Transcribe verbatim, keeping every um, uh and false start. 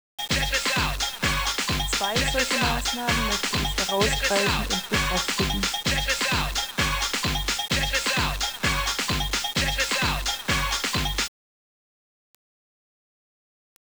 Zwei solche Maßnahmen möchte ich herausgreifen und bekräftigen.